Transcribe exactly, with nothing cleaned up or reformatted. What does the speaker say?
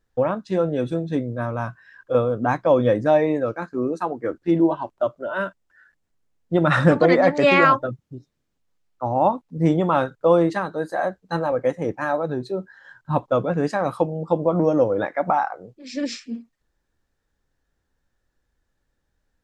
lắm, chia nhiều chương trình nào là ờ, đá cầu, nhảy dây rồi các thứ, xong một kiểu thi đua học tập nữa. Nhưng mà Không có tôi nghĩ được là tham cái thi gia đua học không? tập thì có, thì nhưng mà tôi chắc là tôi sẽ tham gia vào cái thể thao các thứ, chứ học tập các thứ chắc là không không có đua nổi lại các bạn.